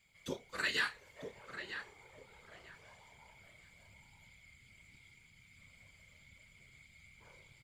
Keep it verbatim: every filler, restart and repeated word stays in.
ทุกระยะทุกระยะระยะ